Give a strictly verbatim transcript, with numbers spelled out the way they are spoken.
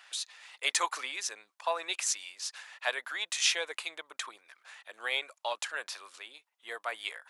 Eteocles and Polynices had agreed to share the kingdom between them, and reign alternatively year by year.